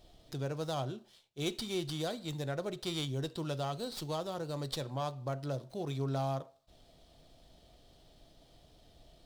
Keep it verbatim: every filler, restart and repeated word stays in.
வருவதால் ஏடிஏஜிஐ இந்த நடவடிக்கையை எடுத்துள்ளதாக சுகாதார அமைச்சர் மார்க் பட்லர் கூறியுள்ளார்.